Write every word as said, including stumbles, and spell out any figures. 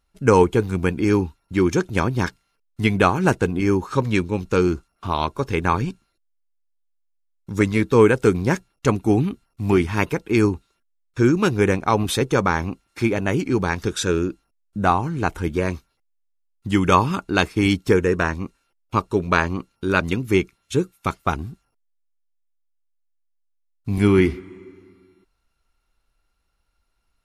đồ cho người mình yêu dù rất nhỏ nhặt, nhưng đó là tình yêu không nhiều ngôn từ họ có thể nói. Vì như tôi đã từng nhắc trong cuốn mười hai cách yêu, thứ mà người đàn ông sẽ cho bạn khi anh ấy yêu bạn thực sự, đó là thời gian. Dù đó là khi chờ đợi bạn, hoặc cùng bạn làm những việc rất vặt vãnh. Người